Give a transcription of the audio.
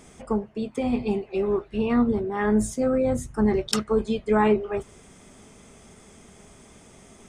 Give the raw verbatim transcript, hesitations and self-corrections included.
Compite en European Le Mans Series con el equipo G-Drive Racing.